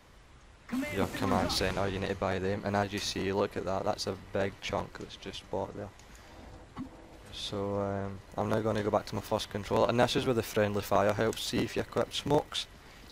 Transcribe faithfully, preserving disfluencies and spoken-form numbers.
Your command saying, oh, you need to buy them, and as you see, look at that, that's a big chunk that's just bought there. So um, I'm now going to go back to my first controller, and this is where the friendly fire helps. See if you equip smokes,